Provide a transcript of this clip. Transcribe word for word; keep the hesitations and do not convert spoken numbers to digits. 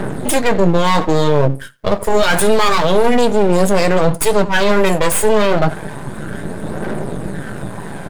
해주기도 뭐하고 어, 그 아줌마랑 어울리기 위해서 애를 억지로 바이올린 레슨을 막